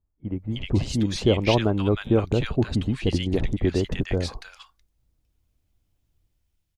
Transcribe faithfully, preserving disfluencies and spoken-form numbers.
Il existe, Il existe aussi une chaire Norman Lockyer d'astrophysique à l'université d'Exeter.